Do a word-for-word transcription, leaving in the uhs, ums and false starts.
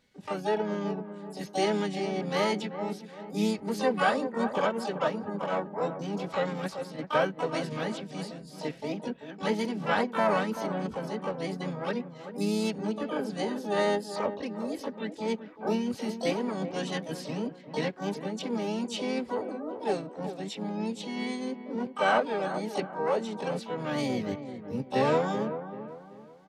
fazer um sistema de médicos e você vai encontrar, você vai encontrar algum de forma mais facilitada, talvez mais difícil de ser feito, mas ele vai estar lá ensinando a fazer, talvez demore, e muitas das vezes é só preguiça, porque um sistema, um projeto assim, ele é constantemente volúvel, constantemente mutável ali, você pode transformar ele. Então